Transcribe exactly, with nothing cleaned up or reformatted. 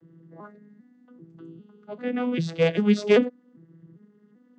Okay, now we skip. We skip.